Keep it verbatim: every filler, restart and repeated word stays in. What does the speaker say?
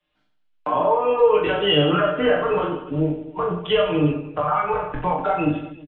โอ้เดี๋ยวนี้รถเสียมันบ่มันเกี่ยมทางมันพร้อมกัน